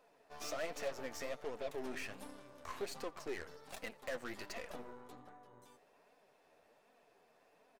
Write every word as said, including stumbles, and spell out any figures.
Science has an example of evolution, crystal clear in every detail.